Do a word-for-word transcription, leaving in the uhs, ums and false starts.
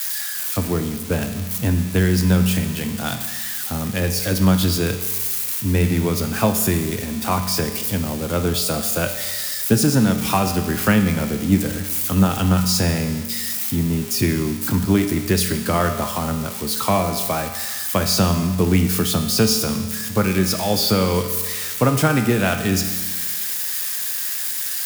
of where you've been, and there is no changing that. Um, as as much as it maybe was unhealthy and toxic and all that other stuff, that this isn't a positive reframing of it either. I'm not I'm not saying you need to completely disregard the harm that was caused by by some belief or some system, but it is also, what I'm trying to get at is